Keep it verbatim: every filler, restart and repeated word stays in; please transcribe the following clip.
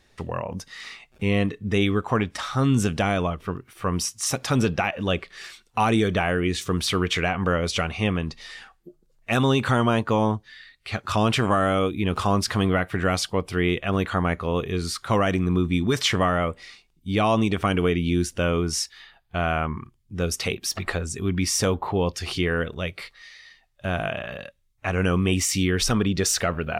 world. And they recorded tons of dialogue from, from tons of di- like audio diaries from Sir Richard Attenborough as John Hammond. Emily Carmichael, Colin Trevorrow, you know, Colin's coming back for Jurassic World three. Emily Carmichael is co-writing the movie with Trevorrow. Y'all need to find a way to use those um, those tapes, because it would be so cool to hear, like, uh, I don't know, Macy or somebody discover that.